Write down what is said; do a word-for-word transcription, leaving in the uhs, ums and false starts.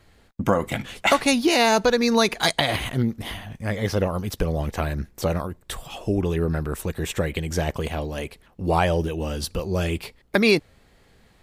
broken. Okay, yeah, but I mean, like, I, I, I'm, I guess I don't remember. It's been a long time, so I don't totally remember Flicker Strike and exactly how, like, wild it was. But, like, I mean,